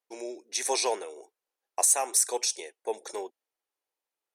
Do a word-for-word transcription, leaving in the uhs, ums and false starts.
mu dziwożonę, a sam skocznie pomknął